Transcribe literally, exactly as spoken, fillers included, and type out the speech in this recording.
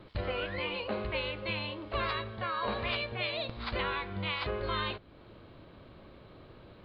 They think, they think, that's all they think. Darkness, light.